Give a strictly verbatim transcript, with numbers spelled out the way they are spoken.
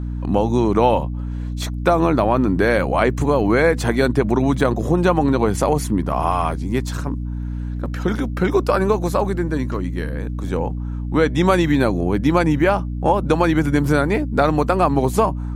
먹으러 식당을 나왔는데 와이프가 왜 자기한테 물어보지 않고 혼자 먹냐고 해서 싸웠습니다. 아, 이게 참 별, 별것도 아닌 것 같고 싸우게 된다니까 이게. 그죠? 왜 니만 입이냐고. 왜 니만 입이야? 어? 너만 입에서 냄새 나니? 나는 뭐 딴 거 안 먹었어?